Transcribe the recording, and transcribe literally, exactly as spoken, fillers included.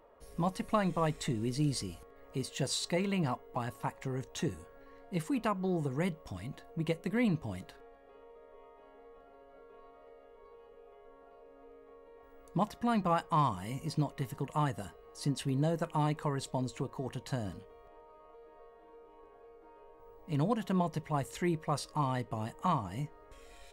Multiplying by two is easy. It's just scaling up by a factor of two. If we double the red point, we get the green point. Multiplying by I is not difficult either, since we know that I corresponds to a quarter turn. In order to multiply three plus I by I,